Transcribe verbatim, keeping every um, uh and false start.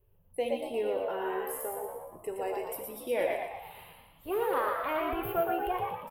Thank you. I'm so delighted to be here. Yeah, and before we get